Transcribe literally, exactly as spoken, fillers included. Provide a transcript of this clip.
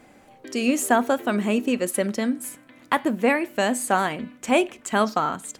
Do you suffer from hay fever symptoms? At the very first sign, take Telfast.